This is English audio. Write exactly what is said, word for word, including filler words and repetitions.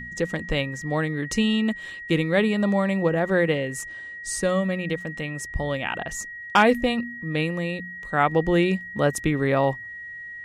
different things, morning routine, getting ready in the morning, whatever it is. So many different things pulling at us. I think mainly, probably, let's be real,